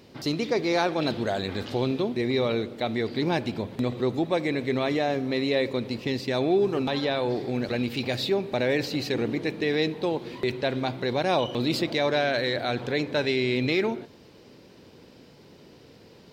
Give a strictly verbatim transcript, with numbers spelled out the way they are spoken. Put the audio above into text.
Se indica que es algo natural en el fondo debido al cambio climático. Nos preocupa que no, que no haya medida de contingencia aún, no haya una planificación para ver si se repite este evento, estar más preparados. Nos dice que ahora eh, al treinta de enero